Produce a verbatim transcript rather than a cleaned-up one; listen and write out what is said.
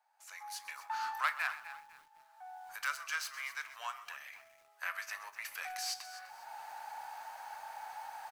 things new. Right now. It doesn't just mean that one day everything will be fixed.